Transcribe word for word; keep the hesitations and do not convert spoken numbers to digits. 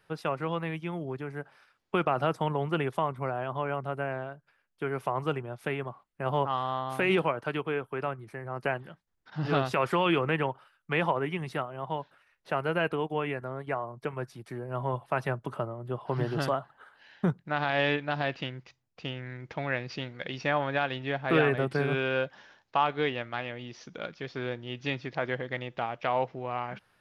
我小时候那个鹦鹉就是会把它从笼子里放出来，然后让它在就是房子里面飞嘛，然后飞啊，一会儿它就会回到你身上站着。就小时候有那种美好的印象，然后想着在德国也能养这么几只，然后发现不可能，就后面就算了。那还那还挺挺通人性的。以前我们家邻居还养了一对的，对的。只八哥，也蛮有意思的，就是你一进去它就会跟你打招呼啊。